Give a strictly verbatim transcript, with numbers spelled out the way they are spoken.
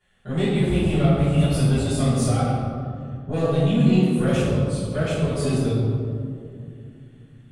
Or maybe you're thinking about picking up some business on the side. Well, then you need FreshBooks. FreshBooks is the